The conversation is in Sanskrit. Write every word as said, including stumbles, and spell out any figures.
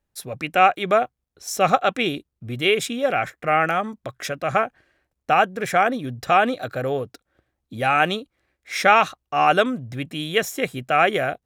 स्वपिता इव सः अपि विदेशीयराष्ट्राणां पक्षतः तादृशानि युद्धानि अकरोत्, यानि शाह् आलम् द्वितीयस्य हिताय